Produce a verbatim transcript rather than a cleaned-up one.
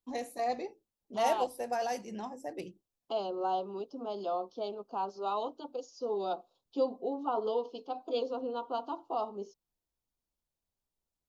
recebe, né? É, Você vai lá e diz, não recebi. ela é muito melhor, que aí, no caso, a outra pessoa, que o, o valor fica preso ali na plataforma.